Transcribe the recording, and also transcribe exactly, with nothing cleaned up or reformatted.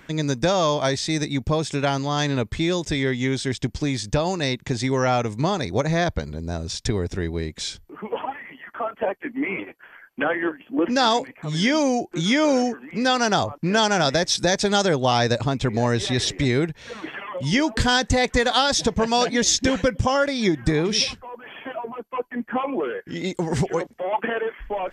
In the dough, I see that you posted online an appeal to your users to please donate because you were out of money. What happened in those two or three weeks? You contacted me. Now you're listening. No, you, you, no, no, no, no, no, no. That's that's another lie that Hunter Morris yeah, yeah, spewed. Yeah, yeah. You contacted us to promote your stupid party, you douche. You all this shit on my fucking cum lick. You're a bald-headed fuck